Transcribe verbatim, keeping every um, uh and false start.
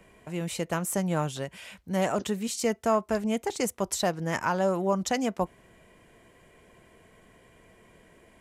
Bawią się tam seniorzy. E, Oczywiście to pewnie też jest potrzebne, ale łączenie